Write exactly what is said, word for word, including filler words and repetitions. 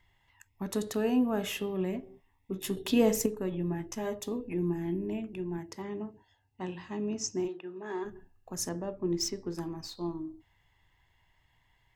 Watoto wengi wa shule huchukia siku ya Jumatatu, Jumanne, Jumatano, Alhamisi na Ijumaa kwa sababu ni siku za masomo.